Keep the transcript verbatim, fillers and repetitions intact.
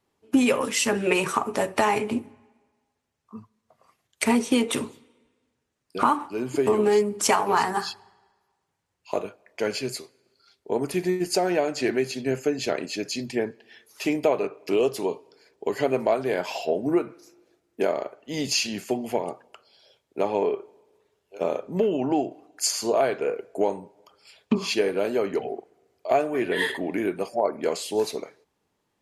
必有神美好的带领。感谢主。好，我们讲完了。好的，感谢主。我们听听张扬姐妹今天分享一些今天听到的得着，我看到满脸红润呀，意气风发，然后呃，目露慈爱的光，显然要有安慰人鼓励人的话语要说出来。